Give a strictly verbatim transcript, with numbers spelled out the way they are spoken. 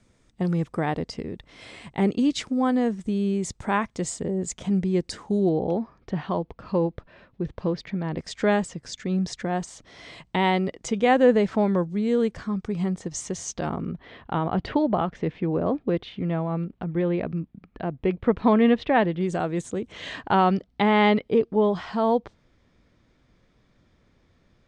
and we have gratitude. And each one of these practices can be a tool to help cope with post-traumatic stress, extreme stress. And together they form a really comprehensive system, um, a toolbox, if you will, which, you know, I'm, I'm really a, a big proponent of strategies, obviously. Um, and it will help